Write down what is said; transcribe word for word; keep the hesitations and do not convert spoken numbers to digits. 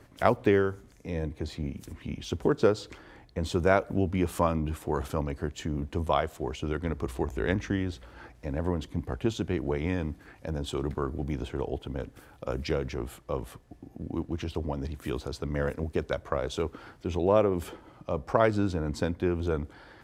out there, and because he, he supports us. And so that will be a fund for a filmmaker to, to vie for. So they're going to put forth their entries, and everyone can participate, weigh in, and then Soderbergh will be the sort of ultimate uh, judge of, of w which is the one that he feels has the merit, and will get that prize. So there's a lot of uh, prizes and incentives, and